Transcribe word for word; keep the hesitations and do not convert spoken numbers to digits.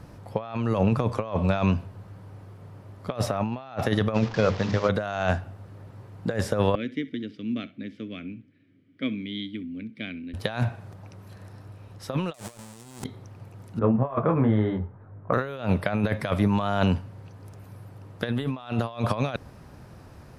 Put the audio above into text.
ความหลงเข้าครอบงำก็สามารถที่จะบังเกิดเป็นเทวดาได้เสวยที่พยสมบัติในสวรรค์ก็มีอยู่เหมือนกันนะจ๊ะสำหรับวันนี้หลวงพ่อก็มีเรื่องกันดกวิมานเป็นวิมานทองของ